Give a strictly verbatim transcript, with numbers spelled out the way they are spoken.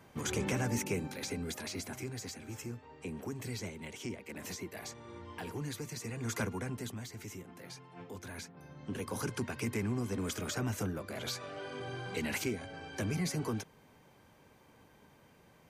Que cada vez que entres en nuestras estaciones de servicio, encuentres la energía que necesitas. Algunas veces serán los carburantes más eficientes. Otras, recoger tu paquete en uno de nuestros Amazon Lockers. Energía también es encontrar...